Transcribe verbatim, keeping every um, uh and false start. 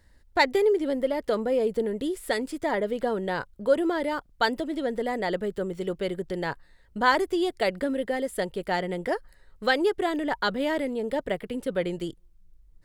పద్దెనిమిది వందల తొంభై ఐదు నుండి సంచిత అడవిగా ఉన్న గోరుమారా పంతొమ్మిది వందల నలభై తొమ్మిదిలో పెరుగుతున్న భారతీయ ఖడ్గమృగాల సంఖ్య కారణంగా వన్యప్రాణుల అభయారణ్యంగా ప్రకటించబడింది.